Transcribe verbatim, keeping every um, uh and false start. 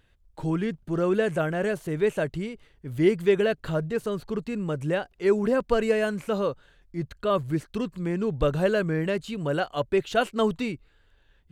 खोलीत पुरवल्या जाणाऱ्या सेवेसाठी वेगवेगळ्या खाद्यसंस्कृतींमधल्या एवढ्या पर्यायांसह इतका विस्तृत मेनू बघायला मिळण्याची मला अपेक्षाच नव्हती.